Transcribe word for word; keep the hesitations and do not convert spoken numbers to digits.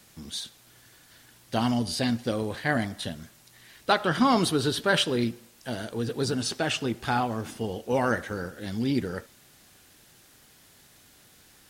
Donald Zentho Harrington. Doctor Holmes was especially uh, was was an especially powerful orator and leader.